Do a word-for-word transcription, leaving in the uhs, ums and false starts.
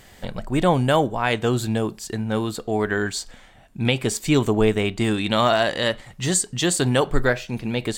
Like, we don't know why those notes in those orders make us feel the way they do. You know, uh, uh, just just a note progression can make us